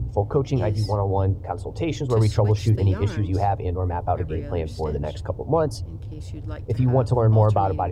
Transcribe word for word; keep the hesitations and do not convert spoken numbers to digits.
For coaching, yes. I do one-on-one consultations where to we troubleshoot any yards. issues you have and or map out a game plan for the next couple of months. In case you'd like if you want to learn more about a body